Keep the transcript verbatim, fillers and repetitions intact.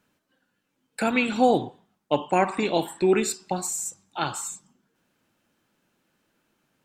Coming home, a party of tourists pass us.